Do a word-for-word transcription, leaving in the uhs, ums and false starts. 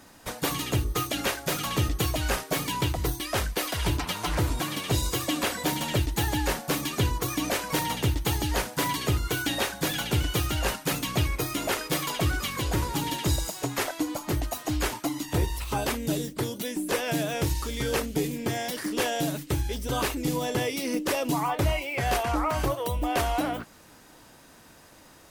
اتحملته بالذات كل يوم بينا خلاف، يجرحني ولا يهتم عليا عمره ما